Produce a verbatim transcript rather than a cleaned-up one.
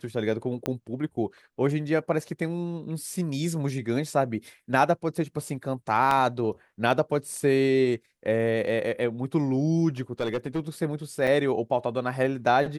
tá ligado? Com, com o público, hoje em dia parece que tem um, um cinismo gigante, sabe? Nada pode ser, tipo assim, cantado, nada pode ser é, é, é- é muito lúdico, tá ligado? Tem tudo que ser muito sério ou pautado na realidade.